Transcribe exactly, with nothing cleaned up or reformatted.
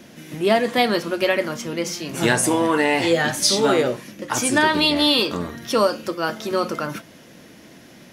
リアルタイムで届けられるのが嬉しいな。いやそうね。いやそうよ。ちなみに、うん、今日とか昨日とかの